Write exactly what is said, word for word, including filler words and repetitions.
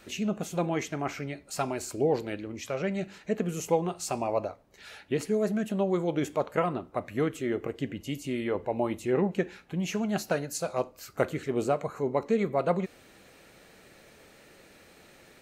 Причина посудомоечной машине, самая сложная для уничтожения, это, безусловно, сама вода. Если вы возьмете новую воду из-под крана, попьете ее, прокипятите ее, помоете руки, то ничего не останется от каких-либо запахов и бактерий, вода будет